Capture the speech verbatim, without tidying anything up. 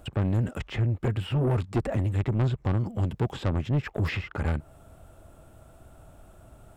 پننٮ۪ن أچھن پٮ۪ٹھ زور دِتھ انہِ گٹہِ منز پنُن اوند پوٚک سمجھنٕچ کوٗشش کران۔